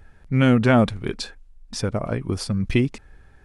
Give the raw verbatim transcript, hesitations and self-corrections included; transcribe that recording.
"No doubt of it," said I, with some pique.